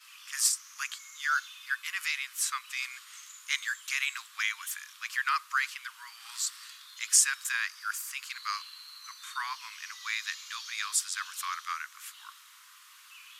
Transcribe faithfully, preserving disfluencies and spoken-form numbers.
Because, like, you're you're innovating something and you're getting away with it. Like, you're not breaking the rules, except that you're thinking about a problem in a way that nobody else has ever thought about it before.